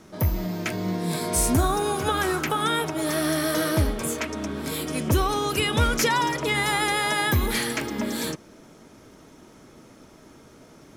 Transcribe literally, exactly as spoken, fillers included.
Снова мою память и долгим молчанием.